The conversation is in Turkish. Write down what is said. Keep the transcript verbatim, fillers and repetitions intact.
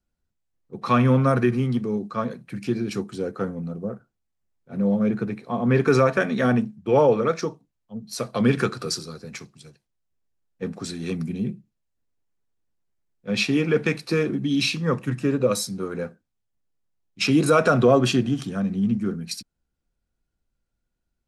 O kanyonlar dediğin gibi o kan- Türkiye'de de çok güzel kanyonlar var. Yani o Amerika'daki Amerika zaten yani doğa olarak çok Amerika kıtası zaten çok güzel. Hem kuzeyi hem güneyi. Yani şehirle pek de bir işim yok. Türkiye'de de aslında öyle. Şehir zaten doğal bir şey değil ki. Yani neyini görmek istiyorsun?